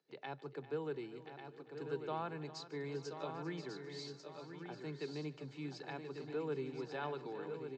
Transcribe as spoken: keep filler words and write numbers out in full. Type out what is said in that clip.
The applicability to the thought and experience of readers. I think that many confuse applicability with allegory.